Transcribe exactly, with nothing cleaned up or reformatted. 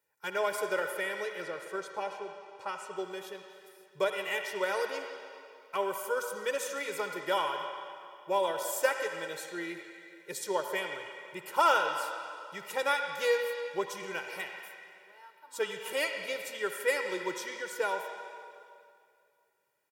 I know I said that our family is our first possible, possible mission, but in actuality, our first ministry is unto God, while our second ministry is to our family, because you cannot give what you do not have. So you can't give to your family what you yourself